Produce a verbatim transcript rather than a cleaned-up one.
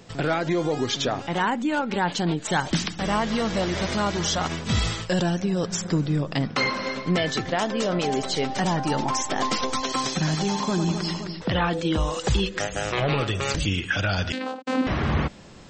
Radio Vogošća. Radio Gračanica. Radio Velika Kladuša. Radio Studio N. Magic Radio Milići. Radio Mostar. Radio Konjic. Radio X. Omladinski radio.